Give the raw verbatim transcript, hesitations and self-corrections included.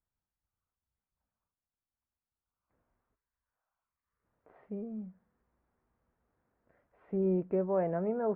Sí, sí, qué bueno. A mí me